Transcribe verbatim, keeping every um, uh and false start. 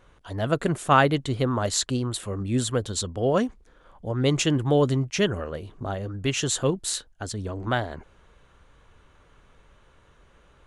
I never confided to him my schemes for amusement as a boy, or mentioned more than generally my ambitious hopes as a young man.